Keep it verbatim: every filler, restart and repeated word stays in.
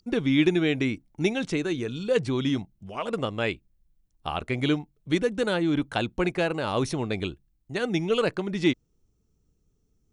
ന്റെ വീടിന് വേണ്ടി നിങ്ങൾ ചെയ്ത എല്ലാ ജോലിയും വളരെ നന്നായി. ആർക്കെങ്കിലും വിദഗ്ധനായ ഒരു കൽപ്പണിക്കാരനെ ആവശ്യമുണ്ടെങ്കിൽ ഞാൻ നിങ്ങളെ റെക്കമെൻഡ് ചെയ്യും.